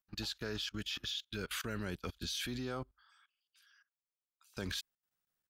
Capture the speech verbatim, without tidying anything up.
in this case, which is the frame rate of this video. Thanks.